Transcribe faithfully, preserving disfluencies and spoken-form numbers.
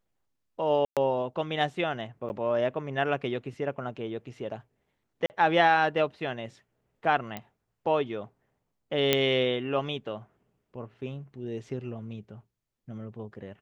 o combinaciones, porque podía combinar la que yo quisiera con la que yo quisiera. Te- había de opciones: carne, pollo, eh, lomito. Por fin pude decir lomito. No me lo puedo creer.